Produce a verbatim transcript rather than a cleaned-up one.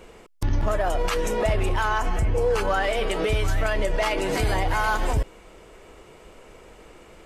Hold up, baby, ah, ooh, I hit the bitch from the back and she like, ah.